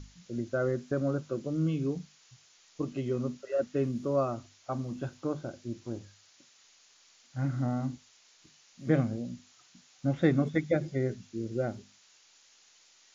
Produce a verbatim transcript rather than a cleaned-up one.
Elizabeth se molestó conmigo porque yo no estoy atento a, a muchas cosas y pues, ajá, bueno, eh, no sé, no sé qué hacer, de verdad.